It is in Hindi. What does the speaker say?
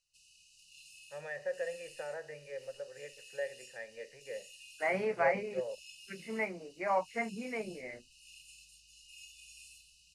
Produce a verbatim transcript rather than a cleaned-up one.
हम ऐसा करेंगे, इशारा देंगे, मतलब रेड फ्लैग दिखाएंगे, ठीक है? नहीं भाई, कुछ नहीं, ये ऑप्शन ही नहीं है।